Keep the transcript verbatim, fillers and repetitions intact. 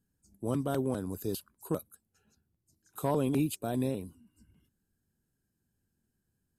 one by one with his crook, calling each by name.